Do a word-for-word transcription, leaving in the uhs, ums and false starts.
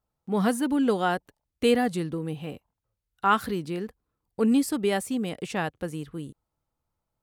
مہذب اللغات تیرہ جلدوں میں ہے آخری جلد انیس سو بیاسی میں اشاعت پذیر ہوئی ۔